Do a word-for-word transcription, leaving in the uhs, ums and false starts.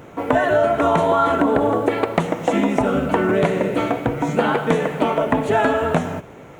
Let her go on home. She's underage. She's not fit for the picture.